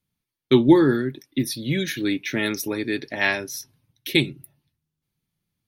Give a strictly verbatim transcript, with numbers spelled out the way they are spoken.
The word is usually translated as "king".